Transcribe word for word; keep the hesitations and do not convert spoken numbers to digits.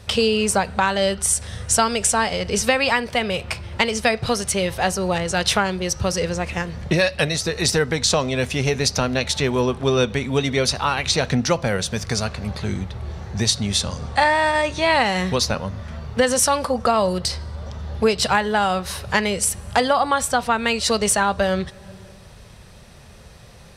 keys, like ballads. So I'm excited. It's very anthemic. And it's very positive, as always. I try and be as positive as I can. Yeah, and is there is there a big song? You know, if you're here this time next year, will will there be will you be able to say, oh, actually, I can drop Aerosmith because I can include this new song? Uh, yeah. What's that one? There's a song called Gold, which I love, and it's a lot of my stuff. I made sure this album